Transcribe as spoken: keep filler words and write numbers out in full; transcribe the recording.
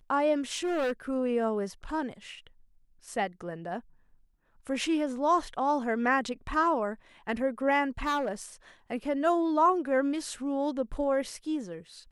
"I am sure Coo ee oh is punished," said Glinda, "for she has lost all her magic power and her grand palace and can no longer misrule the poor Skeezers.